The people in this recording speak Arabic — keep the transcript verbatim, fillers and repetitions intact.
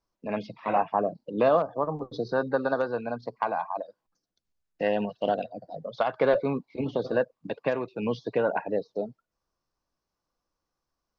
ان انا امسك حلقه حلقه، اللي هو حوار المسلسلات ده اللي انا بزهق ان انا امسك حلقه حلقه فاهم، واتفرج على حاجه حاجه، وساعات كده في في مسلسلات بتكروت في النص كده الاحداث فاهم.